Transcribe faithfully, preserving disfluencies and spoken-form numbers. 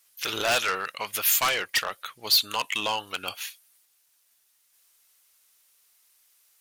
The ladder of the fire truck was not long enough.